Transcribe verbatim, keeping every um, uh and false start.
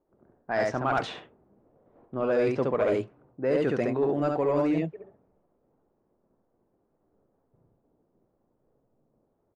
a esa marcha. No la he visto por ahí. De hecho, tengo una colonia